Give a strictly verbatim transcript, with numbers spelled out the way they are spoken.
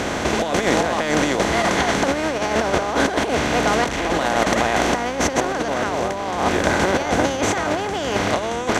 哇，咪咪真係輕啲喎。咁咪咪 L 咯，你講咩？唔係啊，唔係啊。但係你小心佢個頭喎。一二三，咪咪。OK。